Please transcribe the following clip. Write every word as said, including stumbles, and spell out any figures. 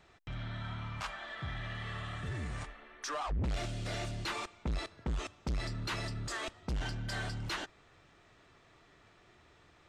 Drop.